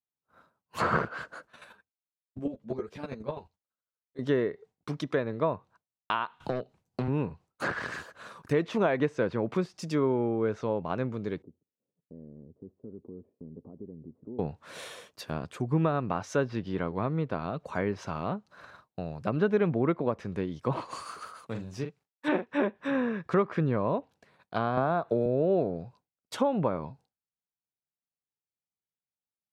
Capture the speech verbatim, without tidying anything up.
목 목 이렇게 하는 거. 이게 붓기 빼는 거. 아, 어, 음. 대충 알겠어요. 지금 오픈 스튜디오에서 많은 분들이 음, 제스처를 보여주시는데 바디랭귀지로 자 조그마한 마사지기라고 합니다. 괄사. 어, 남자들은 모를 것 같은데 이거 왠지 그렇군요. 아, 오 처음 봐요.